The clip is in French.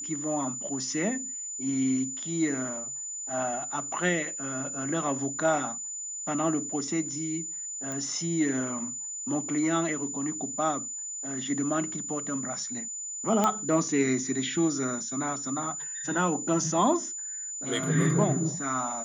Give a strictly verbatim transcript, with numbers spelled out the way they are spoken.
qui vont en procès et qui, euh, euh, après, euh, leur avocat, pendant le procès, dit euh, si euh, mon client est reconnu coupable, euh, je demande qu'il porte un bracelet. Voilà, donc c'est des choses, ça n'a ça n'a, ça n'a aucun sens. Euh, mais bon, ça...